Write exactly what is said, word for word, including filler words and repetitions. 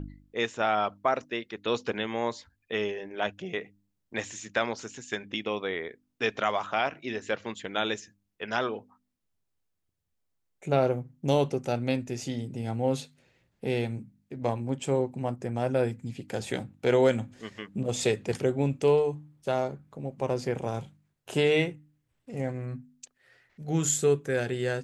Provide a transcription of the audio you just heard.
esa parte que todos tenemos eh, en la que necesitamos ese sentido de, de trabajar y de ser funcionales en algo. Claro, no, totalmente, sí, digamos, em, va mucho como al tema de la dignificación. Pero bueno, Ujú. no sé, te pregunto ya como para cerrar, ¿qué em, gusto te daría